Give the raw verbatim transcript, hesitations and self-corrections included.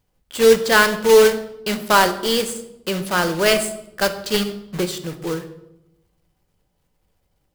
Churachandpur, Imphal is, Imphal west, Kakching, Bishnupur.